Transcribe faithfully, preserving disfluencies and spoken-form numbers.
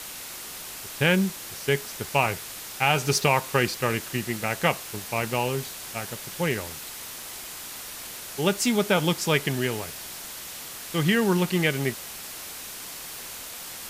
to ten, to six, to five, as the stock price started creeping back up from five dollars back up to twenty dollars. Well, let's see what that looks like in real life. So here we're looking at an